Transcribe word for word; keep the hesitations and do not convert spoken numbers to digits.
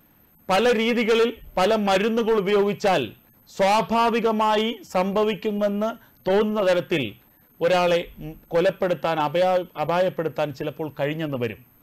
പല രീതികളിൽ പല മരുന്നുകൾ ഉപയോഗിച്ചാൽ സ്വാഭാവികമായി സംഭവിക്കുമെന്ന് തോന്നുന്ന തരത്തിൽ ഒരാളെ കൊലപ്പെടുത്താൻ അപായ അപായപ്പെടുത്താൻ ചിലപ്പോൾ കഴിഞ്ഞെന്ന് വരും.